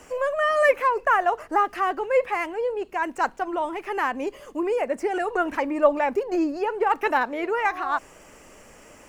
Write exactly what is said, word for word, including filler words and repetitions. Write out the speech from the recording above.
มากๆเลยค่ะตายแล้วราคาก็ไม่แพงแล้วยังมีการจัดจำลองให้ขนาดนี้อุ้ยไม่อยากจะเชื่อเลยว่าเมืองไทยมีโรงแรมที่ดีเยี่ยมยอดขนาดนี้ด้วยอะค่ะ